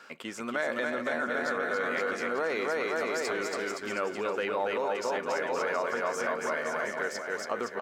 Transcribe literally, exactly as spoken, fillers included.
Yankees and the Mariners, and the Mariners, or Yankees and the Rays, you know, will they all look the same way? Will they all think the same way? I think there's other